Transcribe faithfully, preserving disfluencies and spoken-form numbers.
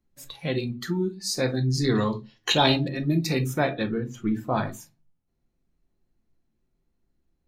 heading two seven zero, climb and maintain flight level three five.